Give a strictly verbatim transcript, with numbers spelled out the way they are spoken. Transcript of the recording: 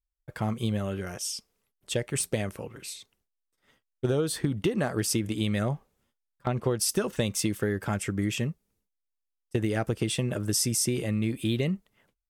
dot com email address. Check your spam folders. For those who did not receive the email, Concord still thanks you for your contribution to the application of the C C and New Eden.